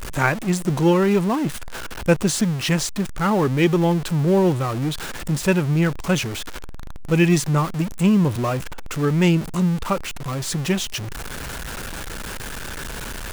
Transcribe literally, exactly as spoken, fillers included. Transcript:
That is the glory of life, that the suggestive power may belong to moral values instead of mere pleasures. But it is not the aim of life to remain untouched by suggestion.